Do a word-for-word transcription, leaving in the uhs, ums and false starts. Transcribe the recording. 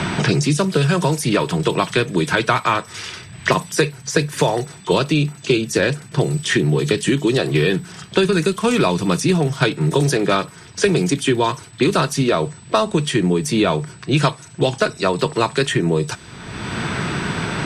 停止針對香港自由同獨立嘅媒體打壓，立即釋放嗰一啲記者同傳媒嘅主管人員，對佢哋嘅拘留同埋指控係唔公正㗎。聲明接住話，表達自由包括傳媒自由以及獲得由獨立嘅傳媒